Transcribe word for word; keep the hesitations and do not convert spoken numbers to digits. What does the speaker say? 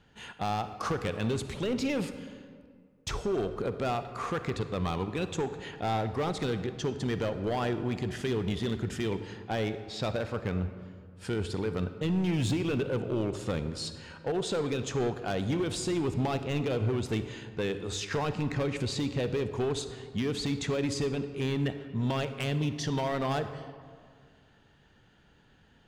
Uh, cricket, and there's plenty of talk about cricket at the moment. We're going to talk, uh, Grant's going to talk to me about why we could field, New Zealand could field a South African first eleven in New Zealand of all things. Also, we're going to talk uh, U F C with Mike Angove, who is the, the, the striking coach for C K B, of course. U F C two eighty-seven in Miami tomorrow night.